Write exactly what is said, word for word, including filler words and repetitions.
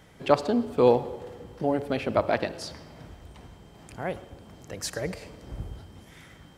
Justin for more information about backends. All right. Thanks, Greg.